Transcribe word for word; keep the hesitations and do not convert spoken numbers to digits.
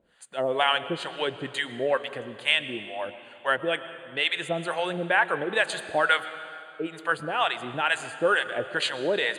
are allowing Christian Wood to do more because he can do more, where I feel like maybe the Suns are holding him back, or maybe that's just part of Ayton's personality. He's not as assertive as Christian Wood is,